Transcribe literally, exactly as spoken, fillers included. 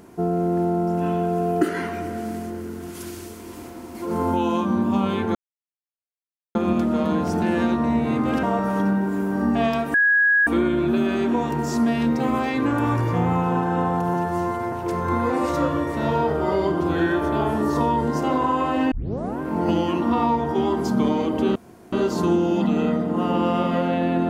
Gottes Sohn heil.